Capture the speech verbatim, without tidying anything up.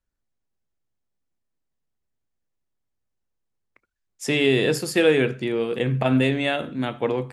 Sí, eso sí era divertido. En pandemia me acuerdo